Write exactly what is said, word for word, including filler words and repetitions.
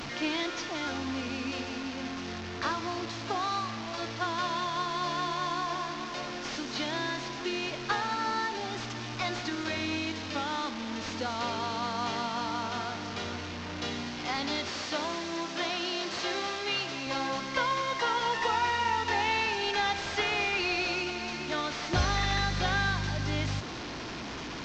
Can't tell me I won't fall apart. So just be honest and straight from the start. And it's so plain to me, although the world may not see, your smile's a